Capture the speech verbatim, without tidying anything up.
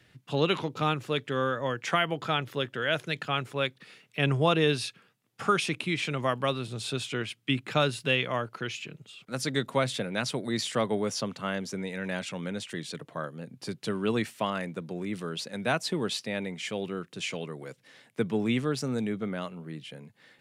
political conflict or, or tribal conflict or ethnic conflict, and what is persecution of our brothers and sisters because they are Christians? That's a good question, and that's what we struggle with sometimes in the International Ministries Department, to, to really find the believers, and that's who we're standing shoulder to shoulder with, the believers in the Nuba Mountain region